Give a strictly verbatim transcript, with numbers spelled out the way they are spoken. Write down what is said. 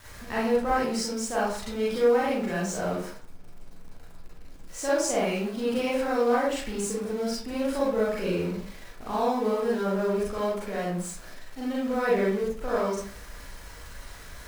I have brought you some stuff to make your wedding dress of." So saying, he gave her a large piece of the most beautiful brocade, all woven over with gold threads, and embroidered with pearls.